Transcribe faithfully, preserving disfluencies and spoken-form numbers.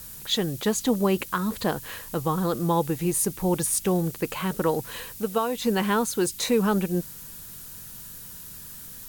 Just a week after a violent mob of his supporters stormed the Capitol. The vote in the House was two hundred